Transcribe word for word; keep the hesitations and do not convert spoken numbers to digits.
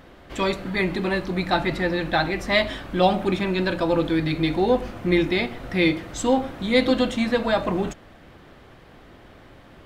Choice पे भी entry बने तो भी काफ़ी अच्छे अच्छे टारगेट्स हैं लॉन्ग पोजीशन के अंदर कवर होते हुए देखने को मिलते थे। सो ये तो जो चीज़ है वो यहाँ पर हो